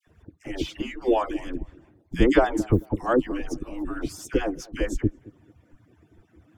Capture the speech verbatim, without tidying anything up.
and she wanted, they got into arguments over sex, basically.